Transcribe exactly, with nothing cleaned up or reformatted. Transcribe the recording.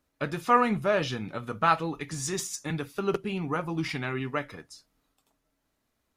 A differing version of the battle exists in the Philippine Revolutionary Records.